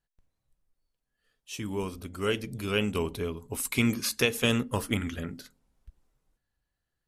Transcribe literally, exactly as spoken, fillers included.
She was the great-granddaughter of King Stephen of England.